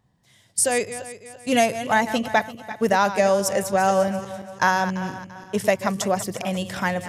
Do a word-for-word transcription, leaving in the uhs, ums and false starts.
So, you know, when I think back with our girls as well, and um, if they come to us with any kind of